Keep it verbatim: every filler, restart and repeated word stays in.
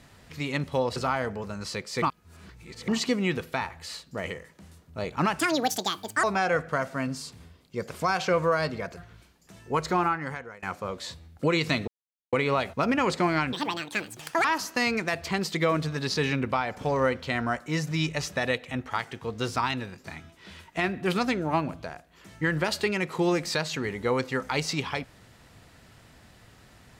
the impulse desirable than the Six Sigma. I'm just giving you the facts right here. Like, I'm not telling you which to get. It's all a matter of preference. You got the flash override, you got the... What's going on in your head right now, folks? What do you think? What do you like? Let me know what's going on in your head right now in the comments. The last thing that tends to go into the decision to buy a Polaroid camera is the aesthetic and practical design of the thing. And there's nothing wrong with that. You're investing in a cool accessory to go with your icy hype.